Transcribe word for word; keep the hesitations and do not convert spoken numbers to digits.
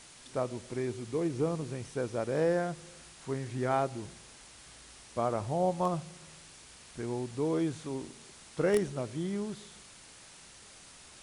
estado preso dois anos em Cesareia, foi enviado para Roma, pegou dois ou três navios,